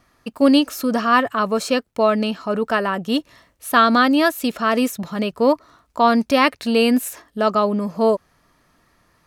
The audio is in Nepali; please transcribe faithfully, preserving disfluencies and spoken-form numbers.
नैपुणिक सुधार आवश्यक पर्नेहरूका लागि सामान्य सिफारिस भनेको कन्ट्याक्ट लेन्स लगाउनु हो।